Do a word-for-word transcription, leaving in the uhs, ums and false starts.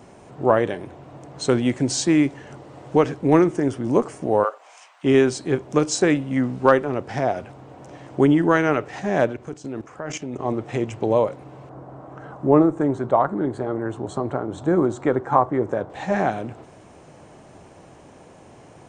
writing. So that you can see what one of the things we look for is, if, let's say you write on a pad. When you write on a pad, it puts an impression on the page below it. One of the things that document examiners will sometimes do is get a copy of that pad